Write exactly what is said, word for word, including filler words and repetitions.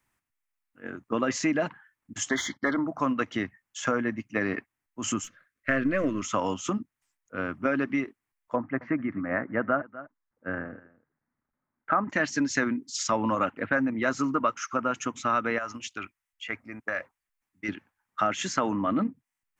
Dolayısıyla müsteşriklerin bu konudaki söyledikleri husus her ne olursa olsun böyle bir komplekse girmeye ya da tam tersini savunarak efendim yazıldı bak şu kadar çok sahabe yazmıştır şeklinde bir karşı savunmanın